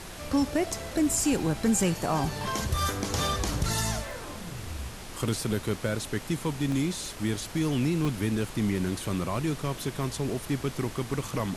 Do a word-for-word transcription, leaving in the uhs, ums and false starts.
pulpit punt co punt za. Christelike perspektief op die nuus weerspieël nie noodwendig die menings van Radio Kaapse Kansel of die betrokke program